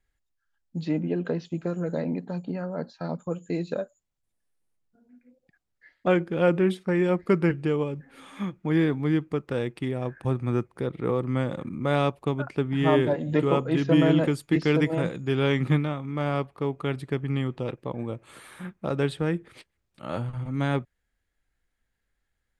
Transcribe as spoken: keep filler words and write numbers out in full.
JBL का speaker लगाएंगे ताकि आवाज साफ और तेज आए। आग- आदर्श भाई, आपका धन्यवाद। मुझे मुझे पता है कि आप बहुत मदद कर रहे हो, और मैं मैं आपका मतलब हाँ ये भाई जो देखो, आप इस समय जेबीएल ना, का इस स्पीकर दिखा समय दिलाएंगे ना, मैं आपका वो कर्ज कभी नहीं उतार पाऊंगा। आदर्श भाई, अ, मैं